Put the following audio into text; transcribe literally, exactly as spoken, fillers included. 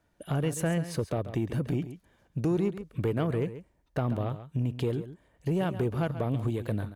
ᱟᱨᱮᱥᱟᱭ ᱥᱚᱛᱟᱵᱫᱤ ᱫᱷᱟᱹᱵᱤᱡ ᱫᱩᱨᱤᱵᱽ ᱵᱮᱱᱟᱣ ᱨᱮ ᱛᱟᱸᱵᱟ, ᱱᱤᱠᱮᱞ ᱨᱮᱭᱟᱜ ᱵᱮᱵᱷᱟᱨ ᱵᱟᱝ ᱦᱩᱭ ᱟᱠᱟᱱᱟ ᱾